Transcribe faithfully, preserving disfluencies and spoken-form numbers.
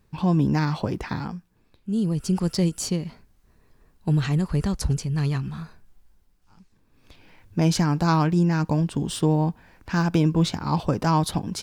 然后米娜回他，你以为经过这一切我们还能回到从前那样吗？没想到丽娜公主说她并不想要回到从前，